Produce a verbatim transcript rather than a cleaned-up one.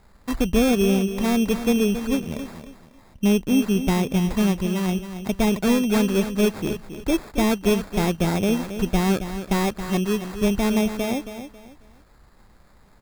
Possibility and time-descending sweetness, made easy by eternity life, at thine own wondrous virtue. Didst thou give thy daughters to thy, thy hundreds, didn't thou myself?